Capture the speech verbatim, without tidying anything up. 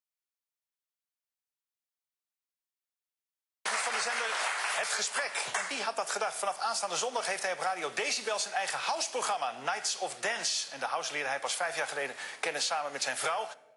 Van de zender Het Gesprek. En wie had dat gedacht? Vanaf aanstaande zondag heeft hij op Radio Decibel zijn eigen houseprogramma, Nights of Dance. En de house leerde hij pas vijf jaar geleden kennen samen met zijn vrouw.